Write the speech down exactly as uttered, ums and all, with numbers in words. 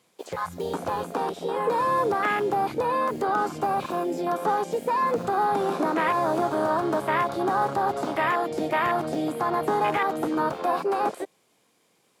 Trust me, stay, stay here なんでねどうして返事遅い視線遠い名前を呼ぶ温度さっきのと違う違う小さなズレが積もって熱